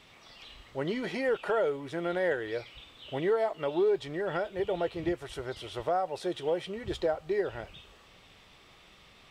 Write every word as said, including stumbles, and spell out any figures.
When you hear crows in an area, when you're out in the woods and you're hunting, it don't make any difference if it's a survival situation, you're just out deer hunting.